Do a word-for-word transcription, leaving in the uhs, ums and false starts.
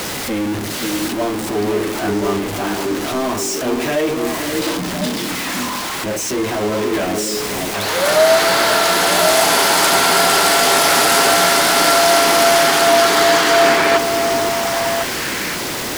in, in one forward and one backward pass. Okay? Let's see how well it goes.